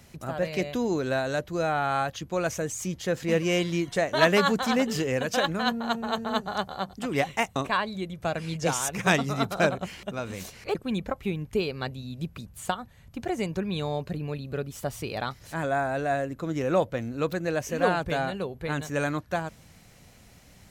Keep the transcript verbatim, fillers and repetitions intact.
Ma perché tu la, la tua cipolla, salsiccia, friarielli, cioè la reputi leggera, cioè non... Giulia, eh, oh. scaglie di parmigiano. Scaglie di parmigiano, va bene. E quindi proprio in tema di, di pizza ti presento il mio primo libro di stasera. Ah, la, la, come dire, l'open, l'open della serata, l'open, l'open. Anzi della nottata.